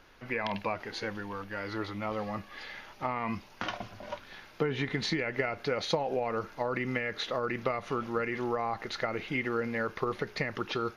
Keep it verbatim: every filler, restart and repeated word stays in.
gallon buckets everywhere, guys. There's another one. Um, but as you can see, I got uh, salt water already mixed, already buffered, ready to rock. It's got a heater in there, perfect temperature.